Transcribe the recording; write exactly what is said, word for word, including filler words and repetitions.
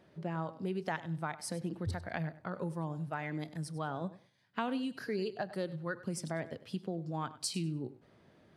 about maybe that environment. So I think we're talking our, our overall environment as well. How do you create a good workplace environment that people want to